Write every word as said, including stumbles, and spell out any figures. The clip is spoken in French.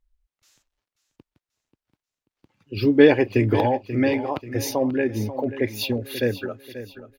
Joubert était grand, maigre et semblait d'une complexion faible.